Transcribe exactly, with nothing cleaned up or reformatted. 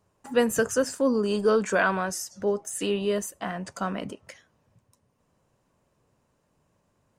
There have been successful legal dramas, both serious and comedic.